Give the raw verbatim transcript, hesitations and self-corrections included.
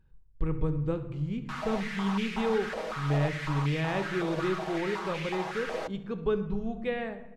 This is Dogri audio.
प्रबंधक गी धमकी निं देओ। में सुनेआ ऐ जे ओह्दे कोल कमरे च इक बंदूक ऐ।